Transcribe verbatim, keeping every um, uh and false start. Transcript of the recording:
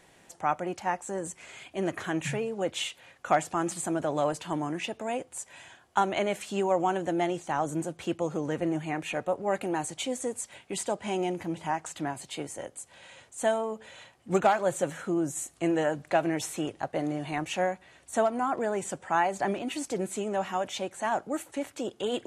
Property taxes in the country, which corresponds to some of the lowest home ownership rates. Um, and if you are one of the many thousands of people who live in New Hampshire but work in Massachusetts, you're still paying income tax to Massachusetts. So regardless of who's in the governor's seat up in New Hampshire. So I'm not really surprised. I'm interested in seeing, though, how it shakes out. We're fifty-eight